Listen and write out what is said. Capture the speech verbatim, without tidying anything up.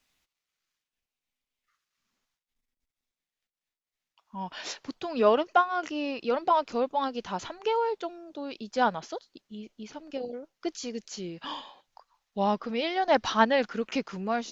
어, 보통 여름방학이, 여름방학, 겨울방학이 다 삼 개월 정도이지 않았어? 이, 이 삼 개월? 그치, 그치. 와, 그럼 일 년에 반을 그렇게 근무할 수